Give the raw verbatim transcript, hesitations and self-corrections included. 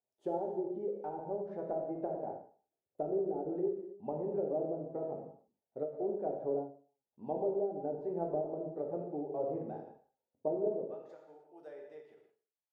चारदेखि आठौं शताब्दीताका तमिलनाडुले महेन्द्रवर्मन प्रथम र उनका छोरा ममल्ला नरसिंहवर्मन प्रथमको अधीनमा पल्लव वंशको उदय देख्यो।